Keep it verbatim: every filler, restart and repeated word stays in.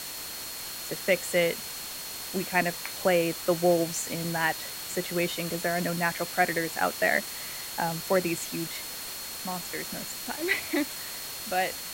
to fix it. We kind of play the wolves in that situation because there are no natural predators out there um, for these huge monsters most of the time. But